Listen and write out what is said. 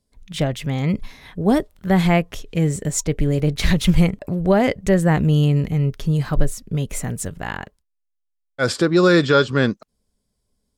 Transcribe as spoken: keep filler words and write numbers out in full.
judgment. What the heck is a stipulated judgment? What does that mean? And can you help us make sense of that? A stipulated judgment